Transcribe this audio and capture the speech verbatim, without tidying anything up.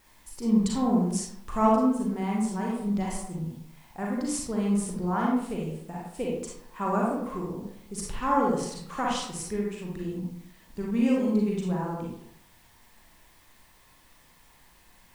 In tones, problems of man's life and destiny, ever displaying sublime faith that fate, however cruel, is powerless to crush the spiritual being, the real individuality,